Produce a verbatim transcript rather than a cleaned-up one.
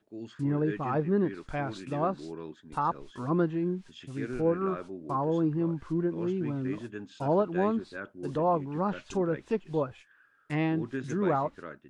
Nearly five minutes passed thus, Pop rummaging, the reporter following him prudently, when all at once the dog rushed toward a thick bush and drew out